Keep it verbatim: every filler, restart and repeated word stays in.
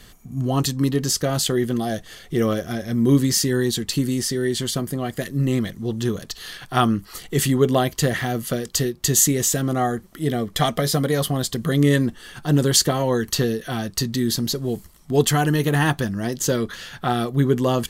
wanted me to discuss, or even like, you know, a, a movie series or T V series or something like that, name it, we'll do it. Um, if you would like to have uh, to to see a seminar, you know, taught by somebody else, want us to bring in another scholar to uh, to do some, we'll we'll try to make it happen, right? So uh, we would love